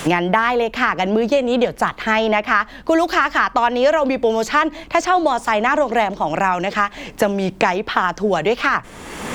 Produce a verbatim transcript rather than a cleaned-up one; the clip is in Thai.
งั้นได้เลยค่ะกันมื้อเย็นนี้เดี๋ยวจัดให้นะคะคุณลูกค้าค่ะตอนนี้เรามีโปรโมชั่นถ้าเช่ามอไซค์หน้าโรงแรมของเรานะคะจะมีไกด์พาทัวร์ด้วยค่ะ